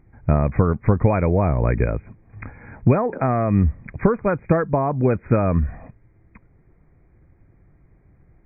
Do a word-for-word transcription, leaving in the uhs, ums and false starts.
uh, for, for quite a while, I guess. Well, um, first let's start, Bob, with... Um,